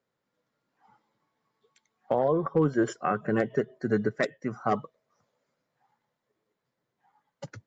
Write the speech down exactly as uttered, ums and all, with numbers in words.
All hoses are connected to the defective hub.